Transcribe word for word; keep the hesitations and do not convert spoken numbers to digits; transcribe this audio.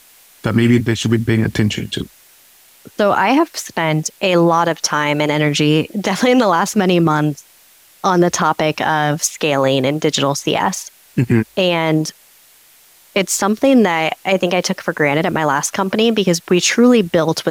that maybe they should be paying attention to? So I have spent a lot of time and energy, definitely in the last many months, on the topic of scaling and digital C S. Mm-hmm. And it's something that I think I took for granted at my last company because we truly built